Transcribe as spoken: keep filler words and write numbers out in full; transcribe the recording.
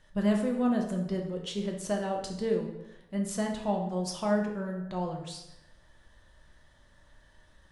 But every one of them did what she had set out to do, and sent home those hard-earned dollars.